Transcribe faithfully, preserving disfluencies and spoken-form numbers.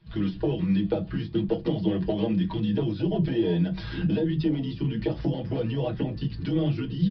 Que le sport n'ait pas plus d'importance dans le programme des candidats aux européennes. La huitième édition du Carrefour Emploi Niort Atlantique demain jeudi.